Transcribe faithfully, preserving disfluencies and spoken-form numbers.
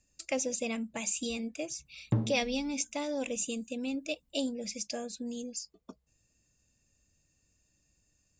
Los casos eran pacientes que habían estado recientemente en los Estados Unidos.